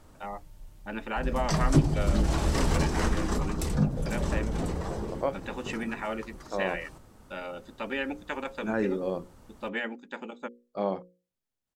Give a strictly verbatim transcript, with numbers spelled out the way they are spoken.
اه انا في العادي بعرف اعمل طريقه فاهم، ما بتاخدش مني حوالي تلت ساعه يعني. آه في الطبيعي ممكن تاخد اكتر من كده. ايوه اه في الطبيعي ممكن تاخد اكتر اه